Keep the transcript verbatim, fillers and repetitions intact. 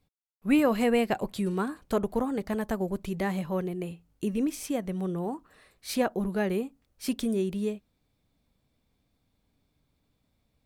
Wĩyohe wega ũkiuma tondũ kũronekana ta gũgũtinda heho nene. Ithimi cia thĩ mũno cia ũrugarĩ cikinyĩirie